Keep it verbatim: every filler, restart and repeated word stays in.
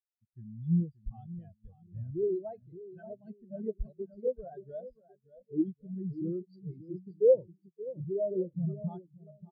your newest podcast episode. I really like it. And I would like to know your public server address where you can reserve spaces to build. If you don't know what's going on,